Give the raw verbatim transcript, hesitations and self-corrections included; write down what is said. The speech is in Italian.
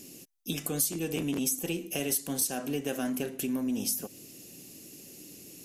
Il Consiglio dei Ministri è responsabile davanti al Primo Ministro.